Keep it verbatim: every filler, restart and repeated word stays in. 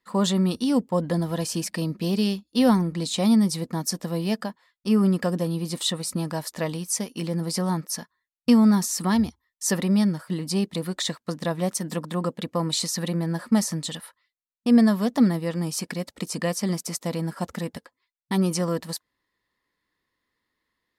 схожими и у подданного Российской империи, и у англичанина девятнадцатого века, и у никогда не видевшего снега австралийца или новозеландца, и у нас с вами, современных людей, привыкших поздравлять друг друга при помощи современных мессенджеров. Именно в этом, наверное, секрет притягательности старинных открыток. Они делают воспоминания